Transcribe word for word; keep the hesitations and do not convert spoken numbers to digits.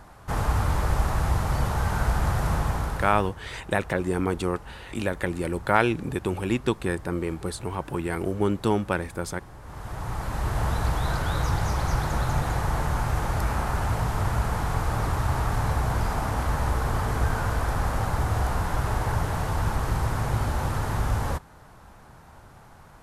La alcaldía mayor y la alcaldía local de Tunjuelito, que también pues nos apoyan un montón para estas actividades.